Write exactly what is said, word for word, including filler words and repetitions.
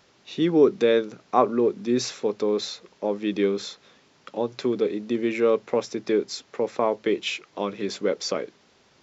He would then upload these photos or videos onto the individual prostitute's profile page on his website